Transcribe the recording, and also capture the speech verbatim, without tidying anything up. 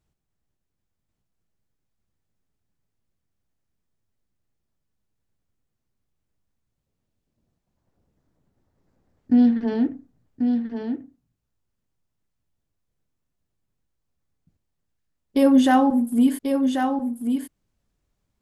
Uhum, uhum. Eu já ouvi, eu já ouvi